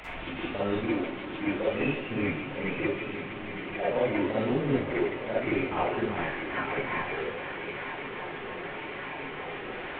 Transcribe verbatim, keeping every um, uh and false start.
อยู่ตรงนี้หนึ่งอันนี้คือแล้วก็อยู่ตรงนู้นหนึ่งจุดแล้วตีเขาขึ้นมา